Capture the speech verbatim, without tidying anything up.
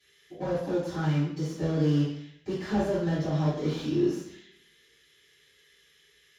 or full-time disability because of mental health issues.